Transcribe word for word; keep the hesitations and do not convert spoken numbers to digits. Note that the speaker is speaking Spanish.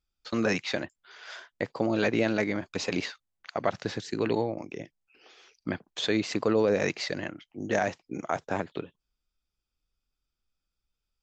son de adicciones. Es como el área en la que me especializo. Aparte de ser psicólogo, como que me- soy psicólogo de adicciones ya est- a estas alturas.